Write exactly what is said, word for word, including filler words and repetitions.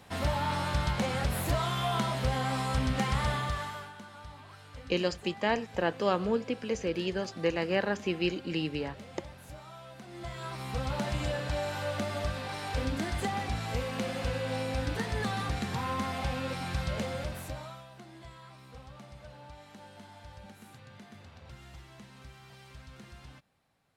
El hospital trató a múltiples heridos de la guerra civil libia.